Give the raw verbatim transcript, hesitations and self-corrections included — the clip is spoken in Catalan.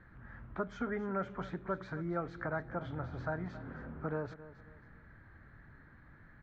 Tot sovint no és possible accedir als caràcters necessaris per a